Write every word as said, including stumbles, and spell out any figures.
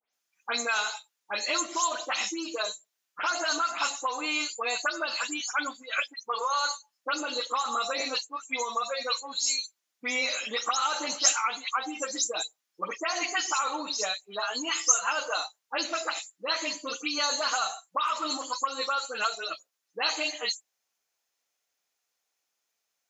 أن الإمطور تحديدا هذا مبحث طويل ويتم الحديث عنه في عدة مرات. تم اللقاء ما بين التركي وما بين الروسي في لقاءات عديدة جدا، وبالتالي تسعى روسيا إلى أن يحصل هذا الفتح، لكن تركيا لها بعض المتطلبات من هذا الأمر. لكن